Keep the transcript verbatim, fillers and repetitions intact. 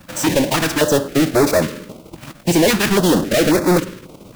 sich an Arbeitsplätze in Wohlstand. Diese neuen Technologien bleiben nicht nur